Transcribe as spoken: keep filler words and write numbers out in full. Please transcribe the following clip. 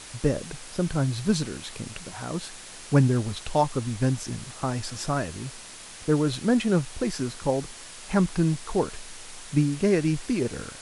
bed. Sometimes visitors came to the house, when there was talk of events in high society. There was mention of places called Hampton Court, the Gaiety Theatre,